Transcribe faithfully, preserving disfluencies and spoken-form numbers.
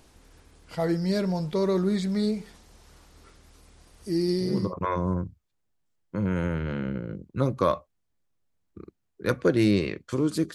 Javimier, Montoro, Luismiそうだy... な。うーん。なんか、やっぱり、プロジェク